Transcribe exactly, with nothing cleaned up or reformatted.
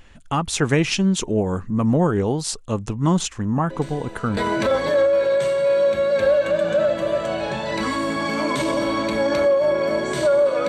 Observations or memorials of the most remarkable occurrence.